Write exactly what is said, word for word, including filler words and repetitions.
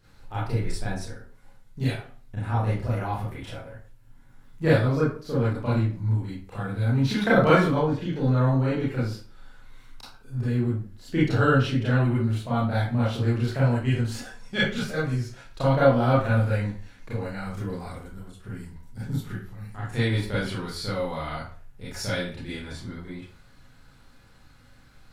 Octavia Spencer. Yeah. And how they played off of each other. Yeah, that was like sort of like the buddy movie part of it. I mean, she was kind of buddies with all these people in their own way because they would speak to her and she generally wouldn't respond back much, so they would just kind of like be them, you know, just have these talk out loud kind of thing going on through a lot of it. It was pretty, it was pretty funny. Octavia Spencer was so uh, excited to be in this movie.